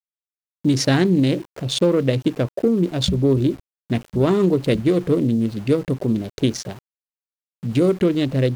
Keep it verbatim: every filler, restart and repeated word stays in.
ni saa nne kasoro dakika kumi asubuhi na kiwango cha joto ni nyuzi joto kumi na tisa. Joto linatarajiwa